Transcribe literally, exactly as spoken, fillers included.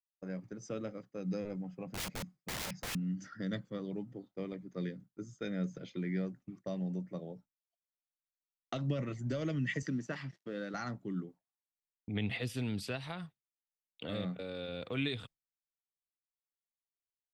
ايطاليا، كنت لسه اقول لك اكتر دوله مشهوره في الاكل احسن هناك في اوروبا، كنت اقول لك ايطاليا. لسه ثانيه بس عشان الاجابه بتاع الموضوع اتلخبط. اكبر دوله من حيث المساحه في العالم كله. من حيث المساحة آه. آه، قول لي